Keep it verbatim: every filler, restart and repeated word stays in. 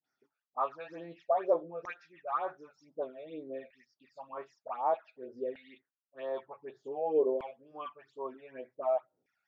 Às vezes a gente faz algumas atividades assim também, né, que, que são mais práticas, e aí é, o professor ou alguma pessoa ali, né, que está